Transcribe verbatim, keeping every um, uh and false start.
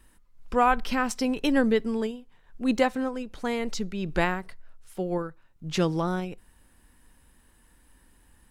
broadcasting intermittently. We definitely plan to be back for July.